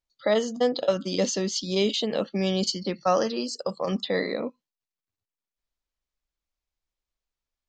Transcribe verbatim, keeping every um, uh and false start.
President of the Association of Municipalities of Ontario.